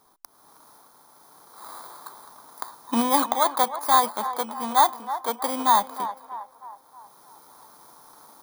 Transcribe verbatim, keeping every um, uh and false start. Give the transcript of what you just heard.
У меня код от сайта сто двенадцать сто тринадцать.